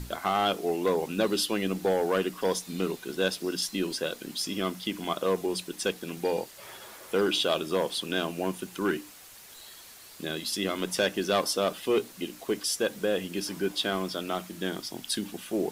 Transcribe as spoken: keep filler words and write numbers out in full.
the high or low. I'm never swinging the ball right across the middle because that's where the steals happen. You see how I'm keeping my elbows protecting the ball. Third shot is off, so now I'm one for three. Now you see how I'm attacking his outside foot, get a quick step back, he gets a good challenge, I knock it down, so I'm two for four.